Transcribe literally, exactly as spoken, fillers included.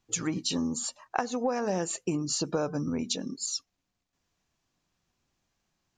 regions as well as in suburban regions.